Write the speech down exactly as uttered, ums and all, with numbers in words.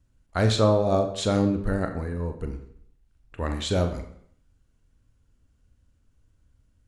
Ice all out, sound apparently open. twenty-seven.